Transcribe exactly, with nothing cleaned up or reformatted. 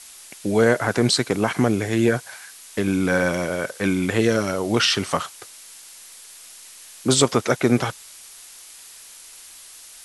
وهتمسك اللحمة اللي هي ال- اللي هي وش الفخذ. بالظبط، تتأكد انت